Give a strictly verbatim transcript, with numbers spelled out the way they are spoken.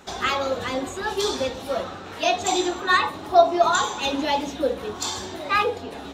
I will, I will serve you with food. Get ready to fly. Hope you all enjoy this food. Thank you.